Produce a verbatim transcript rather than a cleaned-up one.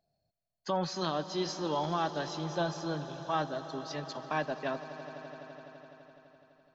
重视和祭祀文化的兴盛是拟化人祖先崇拜的标志。